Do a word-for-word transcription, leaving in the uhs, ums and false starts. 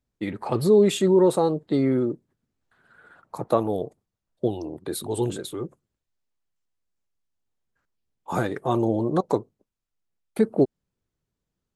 ている和尾石黒さんっていう方の本です。ご存知です？はい。あの、なんか結構